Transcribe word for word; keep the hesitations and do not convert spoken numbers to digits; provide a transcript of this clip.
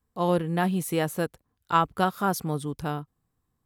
اور نہ ہی سیاست آپ کا خاص موضوع تھا۔